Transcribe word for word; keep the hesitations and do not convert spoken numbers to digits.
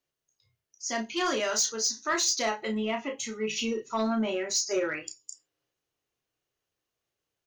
Zampelios was the first step in the effort to refute Ptolemaios' theory.